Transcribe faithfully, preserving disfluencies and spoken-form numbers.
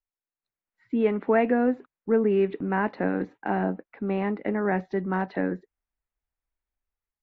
Cienfuegos relieved Matos of command and arrested Matos